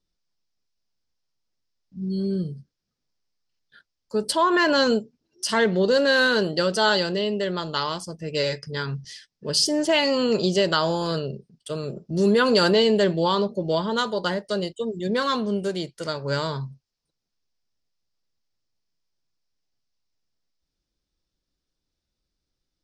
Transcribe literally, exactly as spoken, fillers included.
음. 그 처음에는 잘 모르는 여자 연예인들만 나와서 되게 그냥 뭐 신생 이제 나온 좀 무명 연예인들 모아놓고 뭐 하나 보다 했더니 좀 유명한 분들이 있더라고요.